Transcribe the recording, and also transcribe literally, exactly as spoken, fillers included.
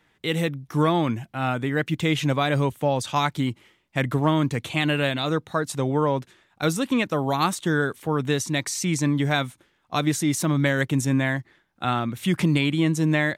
it had grown. Uh, the reputation of Idaho Falls hockey had grown to Canada and other parts of the world. I was looking at the roster for this next season. You have obviously some Americans in there, um, a few Canadians in there.